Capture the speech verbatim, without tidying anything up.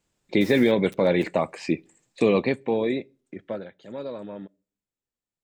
che gli servivano per pagare il taxi. Solo che poi il padre ha chiamato la mamma